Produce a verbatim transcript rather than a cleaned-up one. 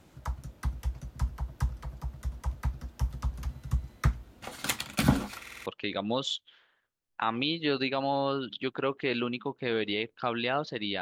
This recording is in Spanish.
Porque digamos, a mí yo digamos, yo creo que el único que debería ir cableado sería